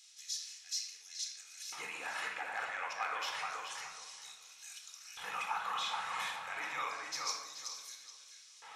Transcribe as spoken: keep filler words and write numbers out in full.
Así que voy a sacar las... Quería encargarme de los malos, malos, de los malos. Cariño, cariño.